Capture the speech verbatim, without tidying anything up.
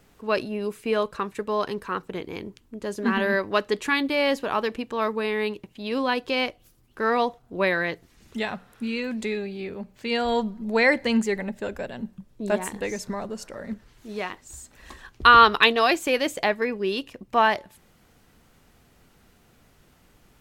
what you feel comfortable and confident in. It doesn't matter mm-hmm. what the trend is, what other people are wearing. If you like it, girl, wear it. Yeah, you do you. Feel, wear things you're going to feel good in. That's yes. the biggest moral of the story. Yes. Um, I know I say this every week, but